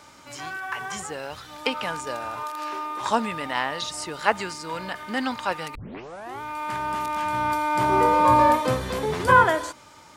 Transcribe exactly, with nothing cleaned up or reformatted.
à dix heures et quinze heures. Remue Ménage sur Radio Zone quatre-vingt-treize virgule